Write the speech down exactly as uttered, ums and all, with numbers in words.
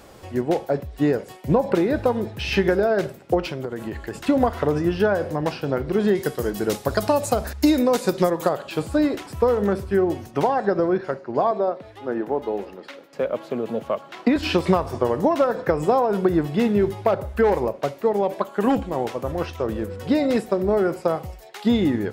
его отец. Но при этом щеголяет в очень дорогих костюмах, разъезжает на машинах друзей, которые берет покататься, и носит на руках часы стоимостью в два годовых оклада на его должность. Это абсолютный факт. Из шестнадцатого года, казалось бы, Евгению поперло, поперло по-крупному, потому что Евгений становится в Киеве.